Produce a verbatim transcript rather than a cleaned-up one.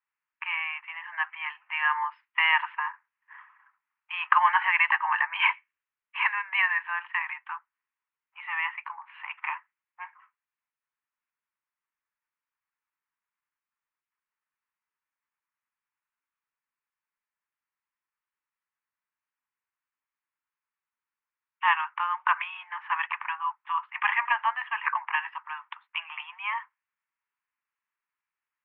que tienes una piel, digamos, tersa, y como no se agrieta como la mía, que en un día de sol se agrietó y se ve así como seca. Claro, todo un camino, saber qué productos. Y por ejemplo, ¿dónde sueles comprar esos productos? ¿En línea?